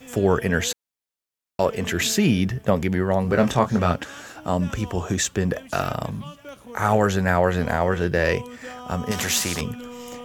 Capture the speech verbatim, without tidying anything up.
for intercession. I'll intercede, don't get me wrong, but I'm talking about um, people who spend um, hours and hours and hours a day um, interceding.